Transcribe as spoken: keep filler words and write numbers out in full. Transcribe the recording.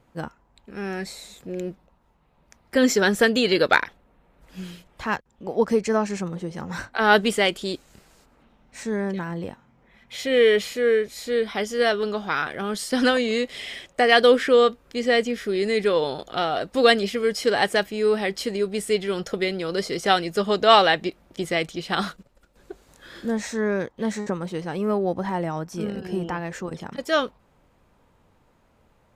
嗯嗯，更喜欢三 D 这个吧。他我可以知道是什么学校吗？啊、呃、，B C I T 是哪里啊？是是是，还是在温哥华？然后相当于大家都说 B C I T 属于那种呃，不管你是不是去了 S F U 还是去了 U B C 这种特别牛的学校，你最后都要来 B B C I T 上。那是那是什么学校？因为我不太了解，嗯、可以大概说一下吗？它叫